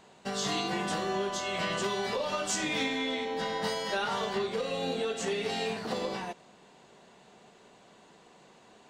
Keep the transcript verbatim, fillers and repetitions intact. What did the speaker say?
记住，记住过去，让我拥有最后爱。